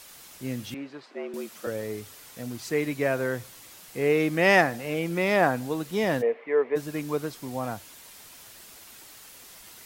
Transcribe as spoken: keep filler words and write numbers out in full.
In Jesus' name we pray, and we say together, amen, amen. Well, again, if you're visiting with us, we want to